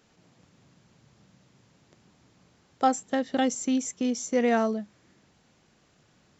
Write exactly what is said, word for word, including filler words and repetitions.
поставь российские сериалы